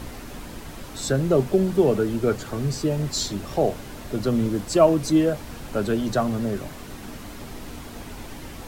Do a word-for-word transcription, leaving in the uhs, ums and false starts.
神的工作的一个承先启后的这么一个交接的这一章的内容。